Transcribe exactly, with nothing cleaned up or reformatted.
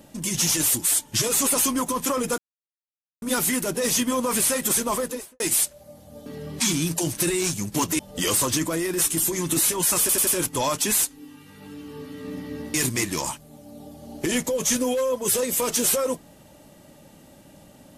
de Jesus. Jesus assumiu o controle da minha vida desde mil novecentos e noventa e seis. E encontrei um poder. E eu só digo a eles que fui um dos seus sacerdotes ser melhor. E continuamos a enfatizar o